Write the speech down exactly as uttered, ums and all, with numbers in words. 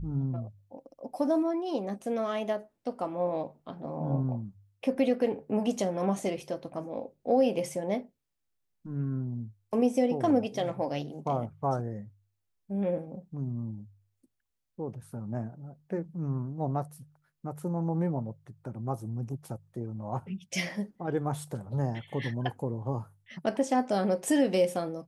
うん、子供に夏の間とかも、あの、うん、極力麦茶を飲ませる人とかも多いですよね。うん、お水よりか麦茶の方そう、がいいみたいな。はい、はい、うん。うん、そうですよね。で、うん、もう夏、夏の飲み物って言ったら、まず麦茶っていうのは 麦茶。ありましたよね、子供の頃は。私、あと、あの、鶴瓶さんの